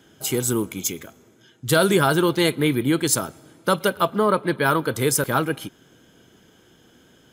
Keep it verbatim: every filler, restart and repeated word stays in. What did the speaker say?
Share जरूर कीजिएगा। जल्द ही हाजिर होते हैं एक नई वीडियो के साथ। तब तक अपना और अपने प्यारों का ढेर सारा ख्याल रखिए।